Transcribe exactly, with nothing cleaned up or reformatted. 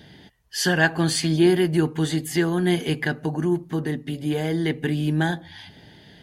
Sarà consigliere di opposizione e capogruppo del P D L prima